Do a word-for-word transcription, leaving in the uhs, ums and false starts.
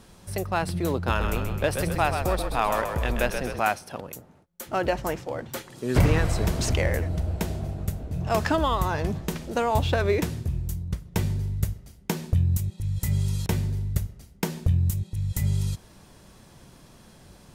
Best-in-class fuel economy, best-in-class horsepower, and best-in-class towing. Oh, definitely Ford. Here's the answer. I'm scared. Oh, come on. They're all Chevy.